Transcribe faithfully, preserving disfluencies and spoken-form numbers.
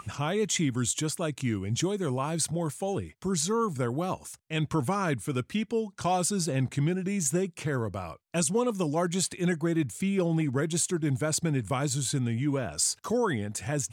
High achievers just like you enjoy their lives more fully, preserve their wealth, and provide for the people, causes, and communities they care about. As one of the largest integrated fee-only registered investment advisors in the U S, Corient has